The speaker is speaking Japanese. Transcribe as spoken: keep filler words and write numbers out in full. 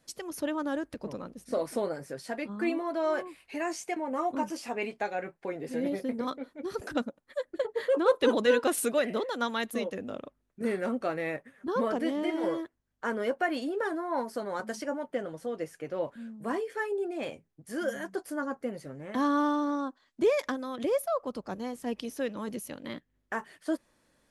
してもそれは鳴るってことなんですね。そう、そうなんですよ。しゃべっくりモードを減らしてもなおかつ喋りたがるっぽいんですよね。えー、な、なんかなんてモデルかすごい、どんな名前ついてるんだろう。ね、なんかね、なんかね、まあ、で、でもあのやっぱり今のその私が持ってるのもそうですけど、うん、Wi-Fi にねずーっとつながってるんですよね。ああ、で、あの冷蔵庫とかね、最近そういうの多いですよね。あ、そう